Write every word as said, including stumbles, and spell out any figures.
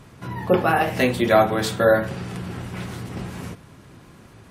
Goodbye. Thank you, Dog Whisperer.